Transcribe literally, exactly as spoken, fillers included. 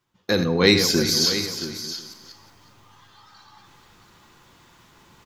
An oasis.